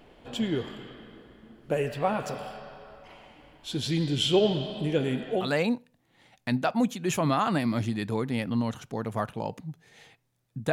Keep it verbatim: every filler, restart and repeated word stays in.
Natuur, bij het water. Ze zien de zon niet alleen op... Alleen, en dat moet je dus van me aannemen als je dit hoort en je hebt nog nooit gesport of hard gelopen...